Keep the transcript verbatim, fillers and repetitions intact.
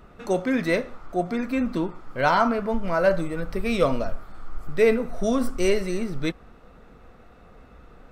কপিল যে কপিল কিন্তু রাম এবং মালা দুজনের থেকেই younger. Then whose age is